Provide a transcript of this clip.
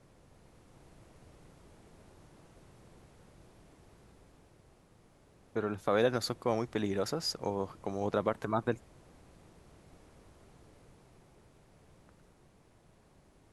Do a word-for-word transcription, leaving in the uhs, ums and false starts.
Pero las favelas no son como muy peligrosas o como otra parte más del...